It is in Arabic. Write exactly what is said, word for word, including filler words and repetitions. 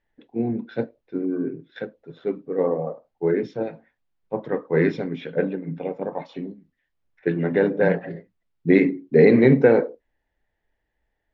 تكون خدت خدت خبرة كويسة، فترة كويسة مش أقل من ثلاث أربع سنين في المجال ده. ليه؟ لأن أنت